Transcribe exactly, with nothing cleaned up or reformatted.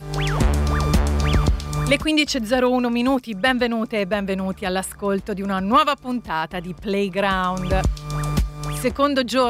Le quindici e zero uno minuti, benvenute e benvenuti all'ascolto di una nuova puntata di Playground. Secondo giorno